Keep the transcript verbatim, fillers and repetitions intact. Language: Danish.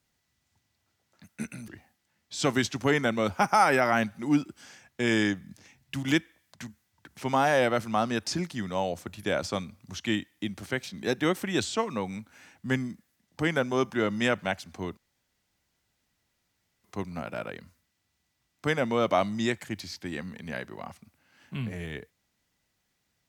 Så hvis du på en eller anden måde, haha, jeg regnede den ud, øh, du er lidt, du, for mig er jeg i hvert fald meget mere tilgivende over for de der sådan, måske imperfection. Ja, det er jo ikke fordi, jeg så nogen, men på en eller anden måde bliver jeg mere opmærksom på, på dem, når jeg er derhjemme. På en eller anden måde er jeg bare mere kritisk derhjemme, end jeg er i biografen. Mm. Øh,